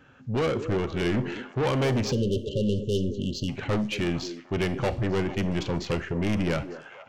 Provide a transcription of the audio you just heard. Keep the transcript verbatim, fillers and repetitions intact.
work for you to do. What are maybe some of the common things that you see coaches within copy, whether it's even just on social media,